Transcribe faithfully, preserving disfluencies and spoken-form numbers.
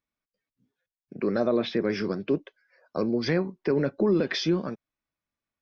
Donada la seva joventut, el museu té una col·lecció en